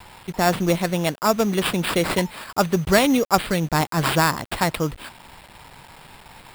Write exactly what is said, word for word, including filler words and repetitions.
two thousand, we're having an album listening session of the brand new offering by Azad titled